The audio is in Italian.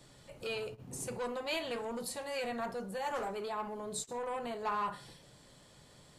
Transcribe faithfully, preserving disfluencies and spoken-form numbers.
E secondo me l'evoluzione di Renato Zero la vediamo non solo nella